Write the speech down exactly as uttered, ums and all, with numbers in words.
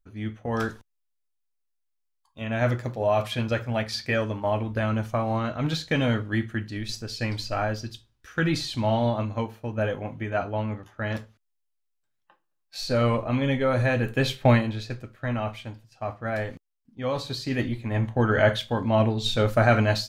the viewport. And I have a couple options. I can like scale the model down if I want. I'm just gonna reproduce the same size. It's pretty small. I'm hopeful that it won't be that long of a print. So I'm gonna go ahead at this point and just hit the print option at the top right. You'll also see that you can import or export models. So if I have an S